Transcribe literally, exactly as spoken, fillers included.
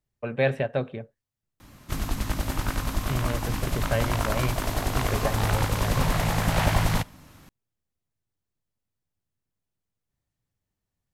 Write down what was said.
volverse a Tokio. Eh, pues porque está viviendo ahí. Y pues ya nadie se sabe.